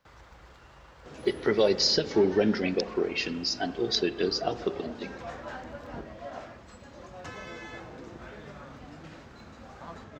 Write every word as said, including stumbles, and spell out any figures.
It provides several rendering operations and also does alpha blending.